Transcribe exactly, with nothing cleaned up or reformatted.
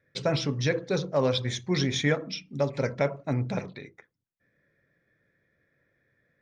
estan subjectes a les disposicions del Tractat Antàrtic.